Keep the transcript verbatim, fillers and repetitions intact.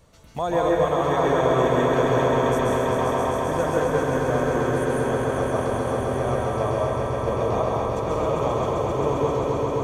Maliye Bakanı Ali